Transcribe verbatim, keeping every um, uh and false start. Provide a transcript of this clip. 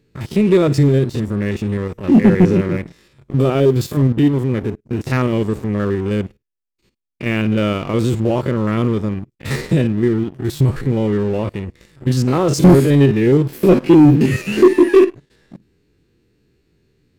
I can't give out too much information here with like areas and everything, but it was from people from like the, the town over from where we lived, and uh, I was just walking around with them, and we were, we were smoking while we were walking, which is not a smart thing to do. Fucking.